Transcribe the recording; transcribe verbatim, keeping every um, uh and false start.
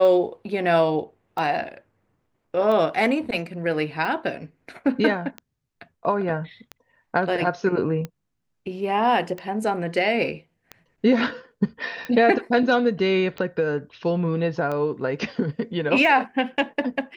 you know, uh, oh, anything can really happen. Yeah. Oh, yeah. Ab- Like, Absolutely. yeah, it depends on the day. Yeah. Yeah, it depends on the day if like the full moon is out, like, you know. Yeah.